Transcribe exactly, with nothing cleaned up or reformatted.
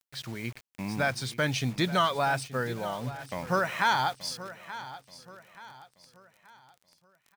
next week, so that suspension did not last very long. Perhaps,